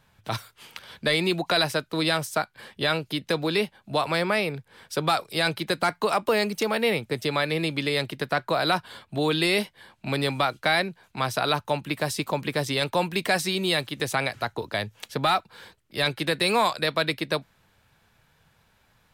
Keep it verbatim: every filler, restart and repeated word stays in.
Dan ini bukanlah satu yang yang kita boleh buat main-main. Sebab yang kita takut apa yang kencing manis ni? Kencing manis ni bila yang kita takut adalah boleh menyebabkan masalah komplikasi-komplikasi. Yang komplikasi ini yang kita sangat takutkan. Sebab yang kita tengok daripada kita